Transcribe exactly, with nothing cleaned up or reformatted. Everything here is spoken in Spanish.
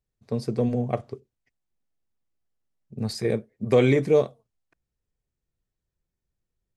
entonces tomo harto. No sé, dos litros,